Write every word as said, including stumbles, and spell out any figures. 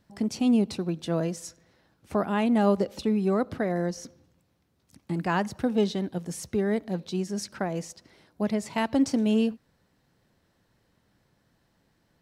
Continue to rejoice, for I know that through your prayers and God's provision of the Spirit of Jesus Christ, what has happened to me